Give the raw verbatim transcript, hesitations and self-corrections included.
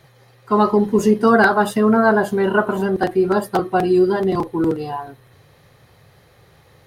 Com a compositora va ser una de les més representatives del període neocolonial.